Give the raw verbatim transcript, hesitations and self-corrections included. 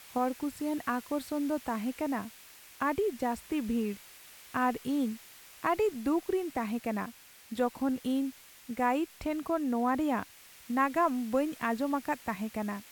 ᱦᱚᱲᱠᱩᱥᱤᱭᱟᱱ ᱟᱠᱚᱨᱥᱚᱱ ᱫᱚ ᱛᱟᱦᱮᱸ ᱠᱟᱱᱟ ᱟᱹᱰᱤ ᱡᱟᱹᱥᱛᱤ ᱵᱷᱤᱲ, ᱟᱨ ᱤᱧ ᱟᱹᱰᱤ ᱫᱩᱠ ᱨᱤᱧ ᱛᱟᱦᱮᱸ ᱠᱟᱱᱟ ᱡᱚᱠᱷᱚᱱ ᱤᱧ ᱜᱟᱭᱤᱰ ᱴᱷᱮᱱ ᱠᱷᱚᱱ ᱱᱚᱶᱟ ᱨᱮᱭᱟᱜ ᱱᱟᱜᱟᱢ ᱵᱟᱹᱧ ᱟᱸᱡᱚᱢ ᱟᱠᱟᱫ ᱛᱟᱦᱮᱸ ᱠᱟᱱᱟ ᱾